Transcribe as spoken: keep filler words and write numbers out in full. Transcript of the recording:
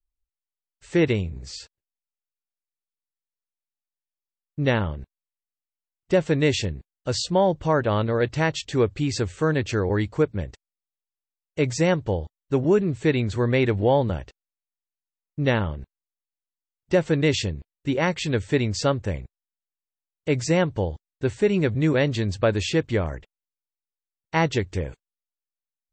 Fittings. Noun. Definition: a small part on or attached to a piece of furniture or equipment. Example: the wooden fittings were made of walnut. Noun. Definition: the action of fitting something. Example: the fitting of new engines by the shipyard. Adjective.